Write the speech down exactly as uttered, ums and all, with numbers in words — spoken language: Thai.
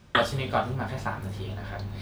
ดัชนีก่อนที่มาแค่สามนาทีนะครับ